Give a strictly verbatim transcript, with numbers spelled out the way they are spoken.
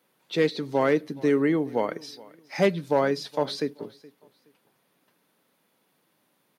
Just voice the real voice. Head voice falsetto.